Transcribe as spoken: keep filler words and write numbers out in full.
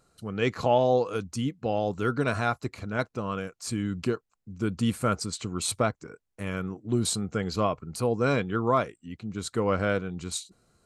when they call a deep ball, they're going to have to connect on it to get the defenses to respect it and loosen things up. Until then, you're right. You can just go ahead and just